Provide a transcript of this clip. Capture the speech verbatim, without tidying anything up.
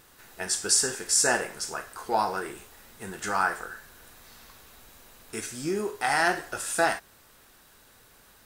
and specific settings like quality in the driver. If you add effect